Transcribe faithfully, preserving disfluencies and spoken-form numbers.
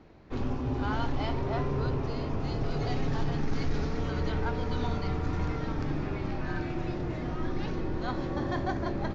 A, R, F, E, T, D, E, F, A, N, C. Ça veut dire arrête de demander. Non.